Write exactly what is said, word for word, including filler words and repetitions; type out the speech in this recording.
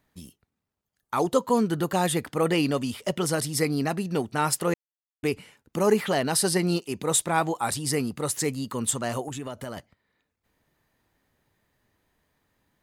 Autokont dokáže k prodeji nových Apple zařízení nabídnout nástroje pro rychlé nasazení i pro správu a řízení prostředí koncového uživatele.